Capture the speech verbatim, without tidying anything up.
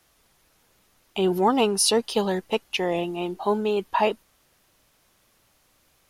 A warning circular picturing a homemade pipe.